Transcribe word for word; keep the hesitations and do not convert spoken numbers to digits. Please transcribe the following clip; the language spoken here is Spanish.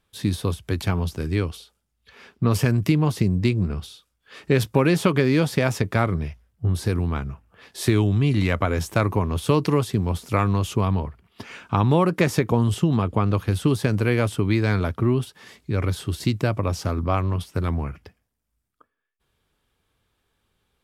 si sospechamos de Dios. Nos sentimos indignos. Es por eso que Dios se hace carne, un ser humano. Se humilla para estar con nosotros y mostrarnos su amor. Amor que se consuma cuando Jesús entrega su vida en la cruz y resucita para salvarnos de la muerte.